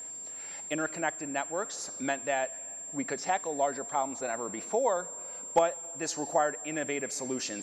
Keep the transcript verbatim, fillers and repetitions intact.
Interconnected networks meant that we could tackle larger problems than ever before, but this required innovative solutions.